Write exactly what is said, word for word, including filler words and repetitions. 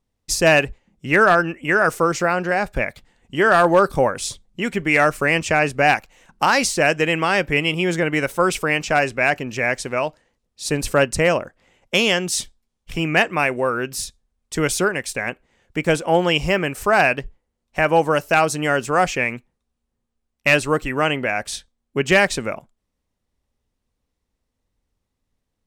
said, you're our you're our first round draft pick. You're our workhorse. You could be our franchise back. I said that, in my opinion, he was going to be the first franchise back in Jacksonville since Fred Taylor. And he met my words to a certain extent, because only him and Fred have over a thousand yards rushing as rookie running backs with Jacksonville.